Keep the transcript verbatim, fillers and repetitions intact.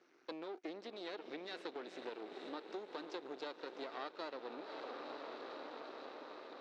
ಅನ್ನು ಇಂಜಿನಿಯರ್ ವಿನ್ಯಾಸಗೊಳಿಸಿದರು ಮತ್ತು ಪಂಚಭುಜಾಕೃತಿಯ ಆಕಾರವನ್ನು